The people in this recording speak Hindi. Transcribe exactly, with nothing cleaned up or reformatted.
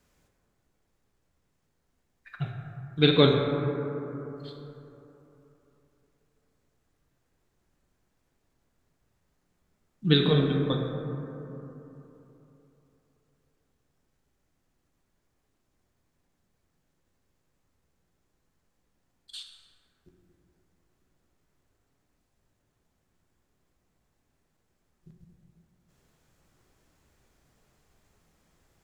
बिल्कुल। बिल्कुल बिल्कुल।